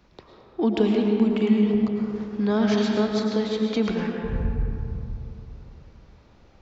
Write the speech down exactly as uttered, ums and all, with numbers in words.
Удалить будильник на шестнадцатое сентября.